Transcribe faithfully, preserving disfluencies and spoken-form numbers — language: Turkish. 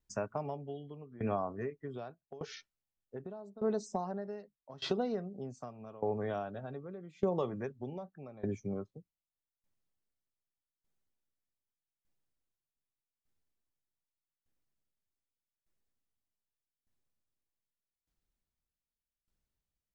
Mesela tamam buldunuz ünü abi. Güzel, hoş. E biraz da böyle sahnede aşılayın insanlara onu yani. Hani böyle bir şey olabilir. Bunun hakkında ne düşünüyorsun?